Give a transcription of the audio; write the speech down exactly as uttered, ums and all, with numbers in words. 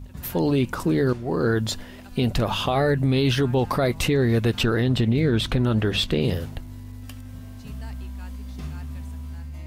fully clear words into hard, measurable criteria that your engineers can understand.